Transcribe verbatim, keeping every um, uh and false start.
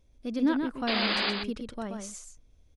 They did not require me to repeat it twice.